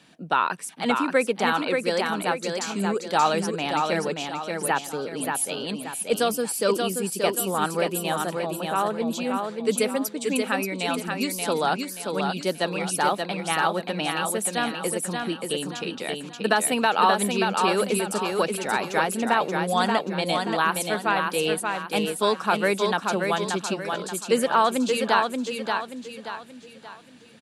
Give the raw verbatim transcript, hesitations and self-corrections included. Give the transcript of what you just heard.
box. And box. if you break it down, break it, it really it down, comes out to two dollars a manicure, which manicure, is absolutely insane. insane. It's also so it's easy also to get so salon-worthy nails at home with Olive and June. The difference between how your nails used to look when you did them yourself and now with the Mani system is a complete game changer. The best thing about Olive and June, too, is it's a quick dry. Dries in about one minute, lasts for five days, and full coverage in up to one to two kilos. Visit olive and june dot com.